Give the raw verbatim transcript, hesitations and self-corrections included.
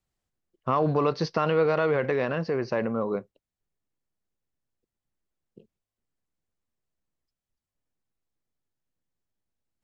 हाँ, वो बलोचिस्तान वगैरह भी हट गए ना, से साइड में हो गए।